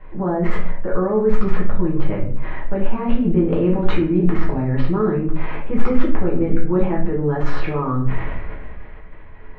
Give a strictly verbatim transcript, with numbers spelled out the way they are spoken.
was the Earl was disappointed, but had he been able to read the squire's mind, his disappointment would have been less strong.